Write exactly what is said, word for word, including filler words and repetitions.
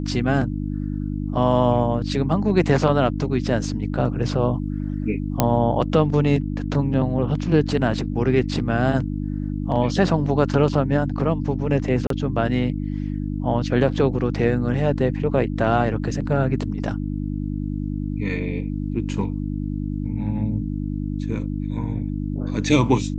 있지만 어, 지금 한국이 대선을 앞두고 있지 않습니까? 그래서 예. 어, 어떤 분이 대통령으로 선출될지는 아직 모르겠지만 어, 새 정부가 들어서면 그런 부분에 대해서 좀 많이 어, 전략적으로 대응을 해야 될 필요가 있다 이렇게 생각이 듭니다. 예, 그렇죠. 어, 제가, 어, 제가 뭐